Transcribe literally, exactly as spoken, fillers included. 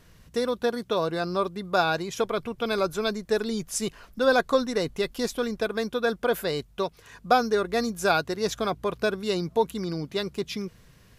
Intero territorio a nord di Bari, soprattutto nella zona di Terlizzi, dove la Coldiretti ha chiesto l'intervento del prefetto. Bande organizzate riescono a portar via in pochi minuti anche cinquanta